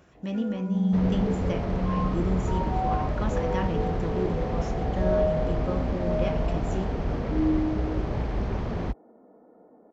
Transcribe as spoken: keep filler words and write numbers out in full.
many many things that I didn't see before lah because I done an interview in hospital in people who then I can see